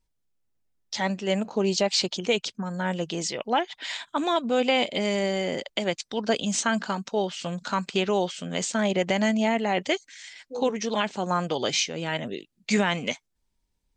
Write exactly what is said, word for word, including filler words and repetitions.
kendilerini koruyacak şekilde ekipmanlarla geziyorlar. Ama böyle e, evet burada insan kampı olsun, kamp yeri olsun vesaire denen yerlerde Hı. korucular falan dolaşıyor. Yani güvenli.